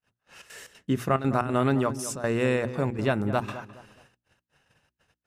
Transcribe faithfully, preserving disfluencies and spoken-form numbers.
if라는 단어는 역사에 허용되지 않는다.